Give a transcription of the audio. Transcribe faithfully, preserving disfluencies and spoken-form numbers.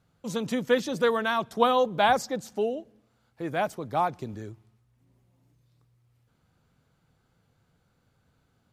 And two fishes, there were now twelve baskets full. Hey, that's what God can do.